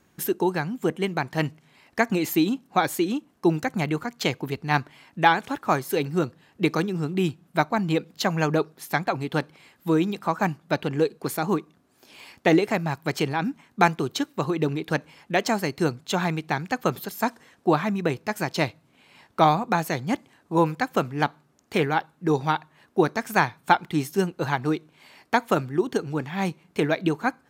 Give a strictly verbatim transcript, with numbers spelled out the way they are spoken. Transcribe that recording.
sự cố gắng vượt lên bản thân, các nghệ sĩ, họa sĩ cùng các nhà điêu khắc trẻ của Việt Nam đã thoát khỏi sự ảnh hưởng để có những hướng đi và quan niệm trong lao động, sáng tạo nghệ thuật với những khó khăn và thuận lợi của xã hội. Tại lễ khai mạc và triển lãm, ban tổ chức và hội đồng nghệ thuật đã trao giải thưởng cho hai mươi tám tác phẩm xuất sắc của hai mươi bảy tác giả trẻ. Có ba giải nhất gồm tác phẩm Lặp, thể loại đồ họa của tác giả Phạm Thùy Dương ở Hà Nội, tác phẩm Lũ Thượng Nguồn hai, thể loại điêu khắc